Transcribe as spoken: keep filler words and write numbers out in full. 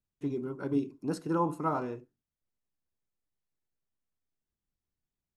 بيبقى بي... ناس كتير قوي بتتفرج عليه.